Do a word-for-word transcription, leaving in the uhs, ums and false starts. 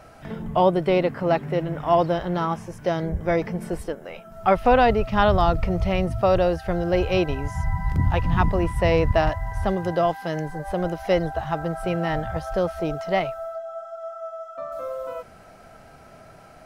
All the data collected and all the analysis done very consistently. Our photo I D catalog contains photos from the late eighties. I can happily say that some of the dolphins and some of the fins that have been seen then are still seen today.